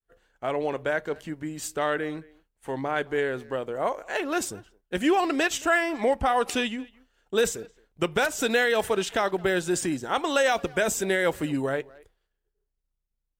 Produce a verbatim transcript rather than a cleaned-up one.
I don't want a backup Q B starting for my Bears, brother. Oh, hey, listen, if you on the Mitch train, more power to you. Listen, the best scenario for the Chicago Bears this season, I'm going to lay out the best scenario for you, right?